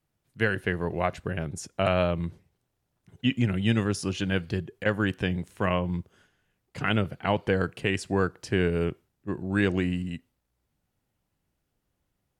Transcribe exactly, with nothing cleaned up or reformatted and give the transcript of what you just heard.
very favorite watch brands. Um, you, you know, Universal Genève did everything from kind of out there casework to really